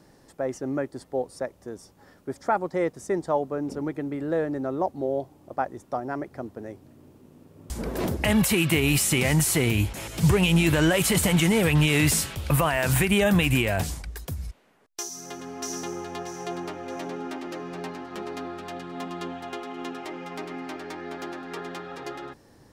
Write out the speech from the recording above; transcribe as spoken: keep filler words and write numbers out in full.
space and motorsport sectors. We've travelled here to Saint Albans and we're going to be learning a lot more about this dynamic company. M T D C N C, bringing you the latest engineering news via video media.